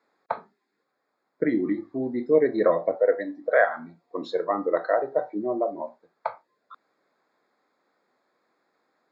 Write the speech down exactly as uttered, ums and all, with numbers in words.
Friuli fu uditore di Rota per ventitré anni, conservando la carica fino alla morte.